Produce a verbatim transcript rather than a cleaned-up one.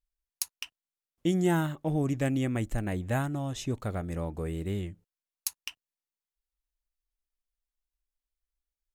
inya ũhũrithanie maita na ithano ciũkaga mĩrongo ĩrĩ.